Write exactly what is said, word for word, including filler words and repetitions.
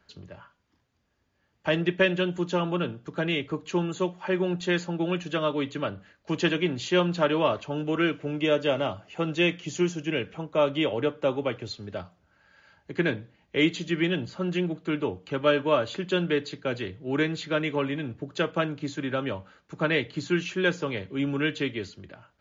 반디펜 전 부차관보는 북한이 극초음속 활공체 성공을 주장하고 있지만 구체적인 시험 자료와 정보를 공개하지 않아 현재 기술 수준을 평가하기 어렵다고 밝혔습니다. 그는 에이치지비는 선진국들도 개발과 실전 배치까지 오랜 시간이 걸리는 복잡한 기술이라며 북한의 기술 신뢰성에 의문을 제기했습니다.